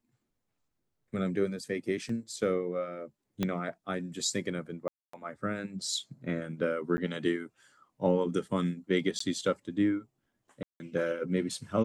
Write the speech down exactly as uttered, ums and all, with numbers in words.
when I'm doing this vacation. So, uh, you know, I, I'm just thinking of inviting all my friends, and uh, we're going to do all of the fun Vegas-y stuff to do, and uh, maybe some health